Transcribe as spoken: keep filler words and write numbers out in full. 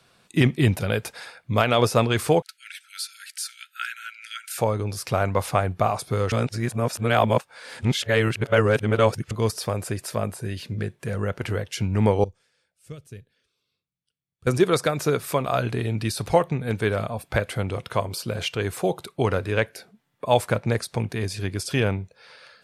im Internet. Mein Name ist André Vogt und ich begrüße euch zu einer neuen Folge unseres kleinen, aber feinen Basketball. Sie ist auf mit August zwanzig zwanzig mit der Rapid Reaction Nummer vierzehn. Präsentiert wird das Ganze von all denen, die supporten, entweder auf patreon.com slash drehvogt oder direkt auf gutnext punkt de sich registrieren.